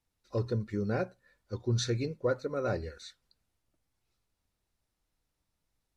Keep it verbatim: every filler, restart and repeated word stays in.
al campionat, aconseguint quatre medalles.